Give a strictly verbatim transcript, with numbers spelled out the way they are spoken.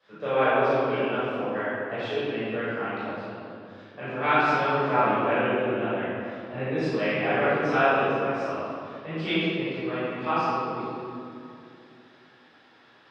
Though I wasn't good enough for her, I should make her a kind husband, and perhaps know her value better than another, and in this way I reconciled it to myself, and came to think it might be possible that we